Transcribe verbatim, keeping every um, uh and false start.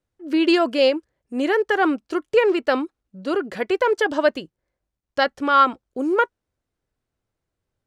Video game निरन्तरं त्रुट्यन्वितं दुर्घटितं च भवति, तत् माम् उन्मत्तं करोति।